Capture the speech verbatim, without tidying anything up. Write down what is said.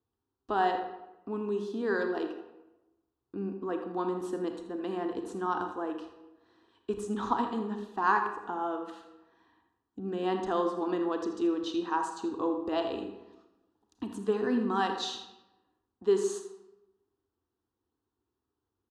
But when we hear like, like woman submit to the man, it's not of like, it's not in the fact of man tells woman what to do and she has to obey. It's very much this